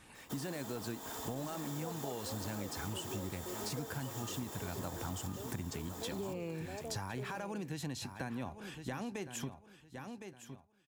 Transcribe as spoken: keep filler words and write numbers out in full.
이전에 그 저 봉암 이현보 선생의 장수 비결에 지극한 효심이 들어갔다고 방송드린 적이 있죠. 예. 자, 이 할아버님이 드시는 식단요. 양배추, 양배추.